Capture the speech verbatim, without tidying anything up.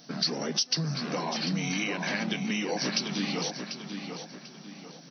The droids turned on me and handed me over to the over to the over to the